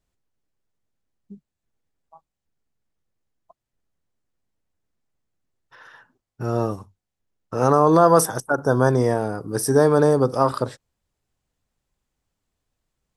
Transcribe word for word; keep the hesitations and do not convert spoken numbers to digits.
اه، انا والله بصحى الساعة تمانية، بس دايما ايه بتأخر.